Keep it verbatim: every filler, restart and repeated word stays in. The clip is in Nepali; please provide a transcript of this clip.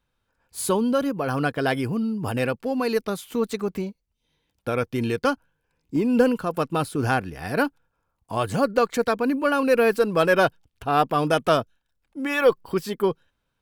सौन्दर्य बढाउनका लागि हुन् भनेर पो मैले त सोचेको थिएँ, तर तिनले त इन्धन खपतमा सुधार ल्याएर अझ दक्षता पनि बढाउने रहेछन् भनेर थाहा पाउँदा त मेरो खुसीको